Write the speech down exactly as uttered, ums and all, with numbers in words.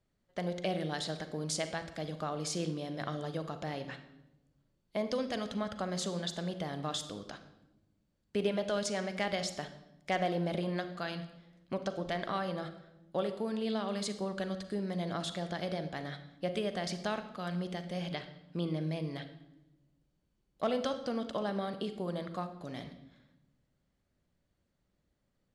Näyttänyt erilaiselta kuin se pätkä, joka oli silmiemme alla joka päivä. En tuntenut matkamme suunnasta mitään vastuuta. Pidimme toisiamme kädestä, kävelimme rinnakkain, mutta kuten aina, oli kuin Lila olisi kulkenut kymmenen askelta edempänä ja tietäisi tarkkaan mitä tehdä, minne mennä. Olin tottunut olemaan ikuinen kakkonen.